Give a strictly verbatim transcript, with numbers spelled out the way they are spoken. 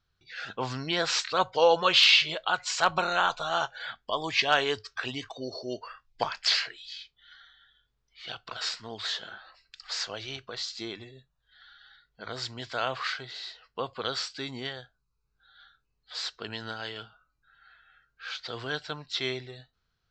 Вместо помощи от собрата получает кликуху падший. Я проснулся в своей постели, разметавшись по простыне, вспоминаю, что в этом теле